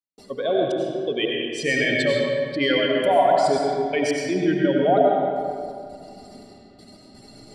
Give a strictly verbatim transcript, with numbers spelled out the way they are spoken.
of eligibility. San Antonio De'Aaron Fox has placed injured Milwaukee.